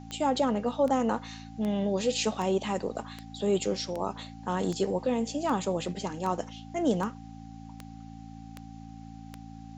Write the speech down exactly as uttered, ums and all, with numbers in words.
需要这样的一个后代呢？嗯，我是持怀疑态度的，所以就是说啊、呃，以及我个人倾向来说，我是不想要的。那你呢？